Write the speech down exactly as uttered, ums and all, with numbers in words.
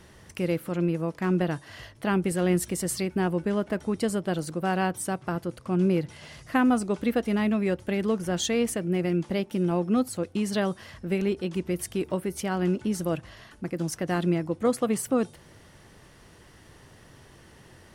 Реформи во Камбера. Трамп и Зеленски се сретнаа во Белата куќа за да разговараат за патот кон мир. Хамас го прифати најновиот предлог за шеесетдневен прекин на огнот со Израел, вели египетски официјален извор. Македонската армија го прослави својот